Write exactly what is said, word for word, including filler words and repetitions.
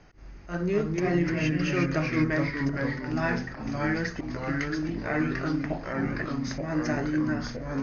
A new, a new television show documented the lives of various people, including Irene Ng Phek Hoong and Osman Zailani.